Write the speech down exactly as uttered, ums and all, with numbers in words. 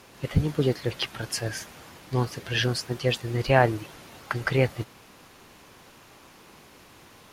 Это не будет легкий процесс, но он сопряжен с надеждой на реальный, конкретный